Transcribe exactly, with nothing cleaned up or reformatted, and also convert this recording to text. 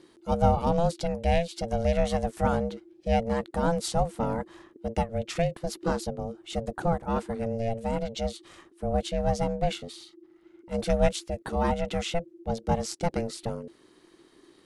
Although almost engaged to the leaders of the front, he had not gone so far but that retreat was possible should the court offer him the advantages for which he was ambitious, and to which the coadjutorship was but a stepping stone.